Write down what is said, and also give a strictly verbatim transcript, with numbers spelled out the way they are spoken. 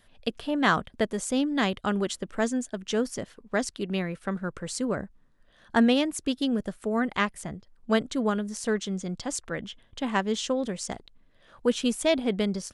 It came out that the same night on which the presence of Joseph rescued Mary from her pursuer, a man speaking with a foreign accent went to one of the surgeons in Testbridge to have his shoulder set, which he said had been dislocated